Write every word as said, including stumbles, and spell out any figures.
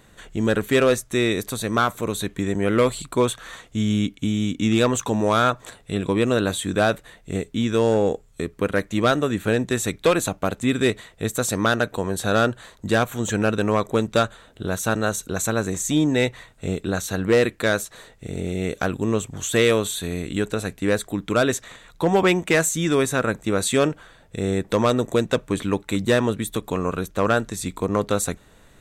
y me refiero a este estos semáforos epidemiológicos y, y, y digamos como ha el gobierno de la ciudad eh, ido eh, pues reactivando diferentes sectores. A partir de esta semana comenzarán ya a funcionar de nueva cuenta las salas, las salas de cine, eh, las albercas, eh, algunos museos eh, y otras actividades culturales. ¿Cómo ven que ha sido esa reactivación, eh, tomando en cuenta pues lo que ya hemos visto con los restaurantes y con otras actividades